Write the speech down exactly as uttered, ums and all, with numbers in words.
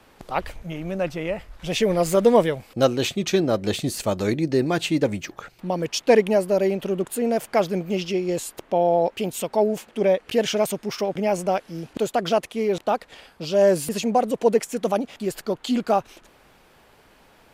Tak, miejmy nadzieję, że się u nas zadomowią. Nadleśniczy Nadleśnictwa Dojlidy Maciej Dawidziuk. Mamy cztery gniazda reintrodukcyjne. W każdym gnieździe jest po pięć sokołów, które pierwszy raz opuszczą gniazda i to jest tak rzadkie, tak, że jesteśmy bardzo podekscytowani. Jest tylko kilka